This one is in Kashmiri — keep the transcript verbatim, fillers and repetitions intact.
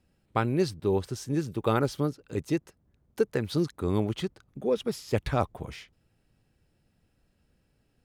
پننس دوست سٕندس دکانس منٛز أژتھ تہٕ تمۍ سٕنز کٲم وٕچھتھ گوس بہٕ سیٹھاہ خۄش۔